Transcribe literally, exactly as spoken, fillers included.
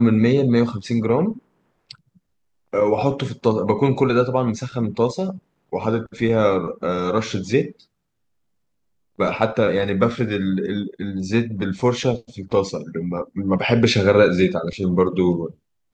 من مية ل مية وخمسين جرام. آه، واحطه في الطاسه، بكون كل ده طبعا مسخن الطاسه وحاطط فيها آه، رشه زيت بقى. حتى يعني بفرد ال ال الزيت بالفرشه في الطاسه، ما ما بحبش اغرق زيت علشان برضو